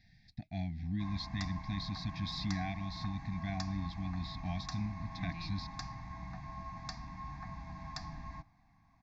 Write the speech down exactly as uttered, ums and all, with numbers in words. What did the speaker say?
of real estate in places such as Seattle, Silicon Valley, as well as Austin, Texas.